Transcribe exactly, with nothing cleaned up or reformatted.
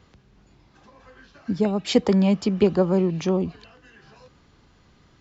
я вообще то не о тебе говорю джой